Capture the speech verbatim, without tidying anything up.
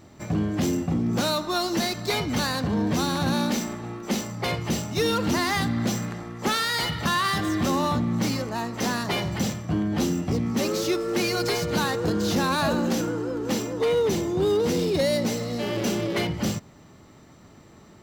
Love will make your mind go wild. You'll have crying eyes, Lord, feel like dying. It makes you feel just like a child. Ooh, yeah.